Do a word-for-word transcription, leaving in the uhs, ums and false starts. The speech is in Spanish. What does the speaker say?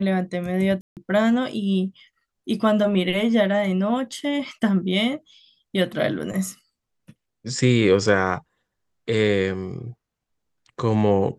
me levanté medio temprano y, y cuando miré ya era de noche también y otra el lunes. Sí, o sea, em, como,